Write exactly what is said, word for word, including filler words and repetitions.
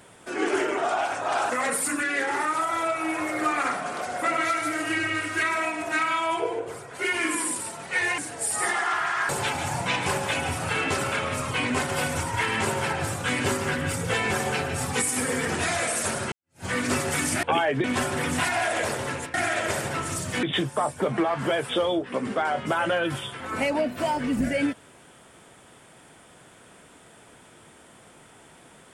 Hi, this, this is Buster Bloodvessel from Bad Manners. Hey, what's up? This is Amy.